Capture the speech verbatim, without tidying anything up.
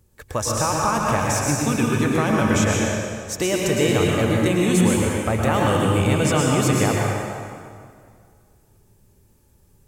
Plus top podcasts included with your Prime membership. Stay up to date on everything newsworthy by downloading the Amazon Music app